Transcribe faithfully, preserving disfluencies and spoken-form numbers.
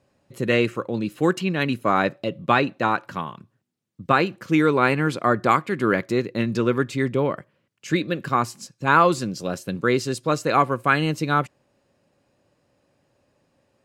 today for only fourteen ninety-five at Byte dot com. Byte clear aligners are doctor-directed and delivered to your door. Treatment costs thousands less than braces, plus they offer financing options.